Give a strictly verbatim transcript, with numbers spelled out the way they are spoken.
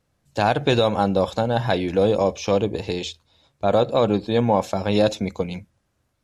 در به دام انداختن هیولای آبشار بهشت برات آرزوی موفقیت میکنیم.